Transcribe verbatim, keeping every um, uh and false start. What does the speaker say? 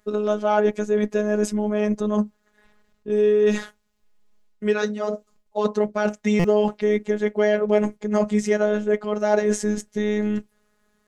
la rabia que se debe tener en ese momento, ¿no? Eh, Mira, yo otro partido que, que recuerdo, bueno, que no quisiera recordar es este.